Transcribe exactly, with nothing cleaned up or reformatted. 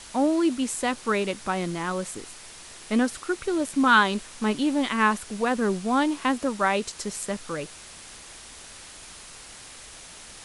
only be separated by analysis. An unscrupulous mind might even ask whether one has the right to separate.